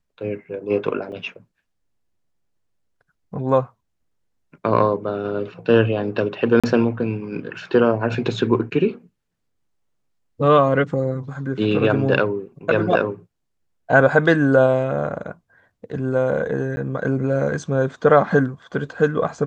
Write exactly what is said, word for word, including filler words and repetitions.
طير اللي هي تقول عليها شوية. والله. اه اه ب- الفطاير يعني انت بتحب مثلا ممكن الفطيرة، عارف انت السجق الكيري؟ اه عارفها، بحب دي الفطيرة دي جامدة موت. أوي، بحب جامدة بقى، أوي. انا بحب ال ال ال ال- اسمها إيه؟ فطيرة حلو، فطيرة حلو احسن